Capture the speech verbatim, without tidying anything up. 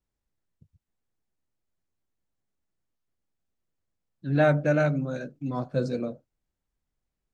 اللاعب ده لاعب م- معتزل.